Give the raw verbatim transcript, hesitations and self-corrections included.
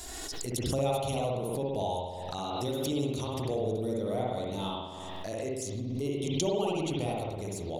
It's playoff caliber football. Uh, they're feeling comfortable with where they're at right now. Uh, it's it, you don't want to get your back up against the wall.